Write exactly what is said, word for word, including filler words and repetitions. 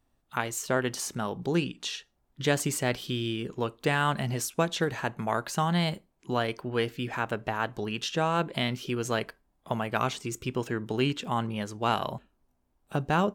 I started to smell bleach. Jesse said he looked down and his sweatshirt had marks on it, like if you have a bad bleach job, and he was like, oh my gosh, these people threw bleach on me as well. About